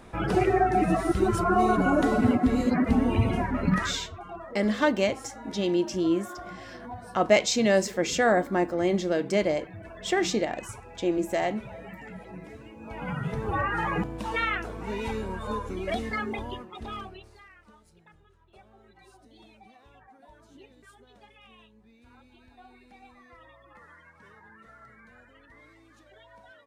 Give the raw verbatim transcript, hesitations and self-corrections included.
And hug it, Jamie teased. I'll bet she knows for sure if Michelangelo did it. Sure she does, Jamie said.